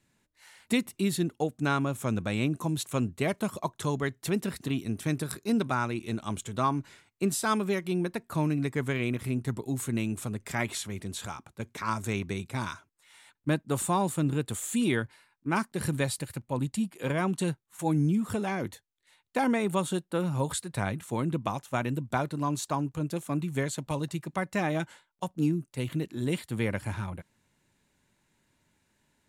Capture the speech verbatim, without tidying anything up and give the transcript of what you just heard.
Dit is een opname van de bijeenkomst van dertig oktober tweeduizend drieëntwintig in de Bali in Amsterdam in samenwerking met de Koninklijke Vereniging ter Beoefening van de Krijgswetenschap, de K V B K. Met de val van Rutte vier maakt de gevestigde politiek ruimte voor nieuw geluid. Daarmee was het de hoogste tijd voor een debat waarin de buitenlandstandpunten van diverse politieke partijen opnieuw tegen het licht werden gehouden.